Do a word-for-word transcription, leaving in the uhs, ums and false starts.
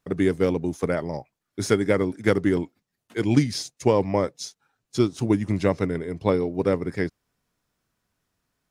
to be available for that long. They said it got to got to be a, at least twelve months to, to where you can jump in and, and play or whatever the case.